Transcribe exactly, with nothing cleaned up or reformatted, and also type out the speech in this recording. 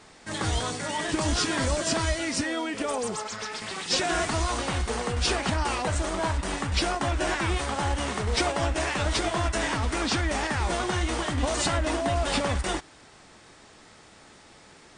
Don't you, all tight, easy, here we go. Check, check out. Come on now, come on now, come on now. I'm gonna show you how. All tight, the walker.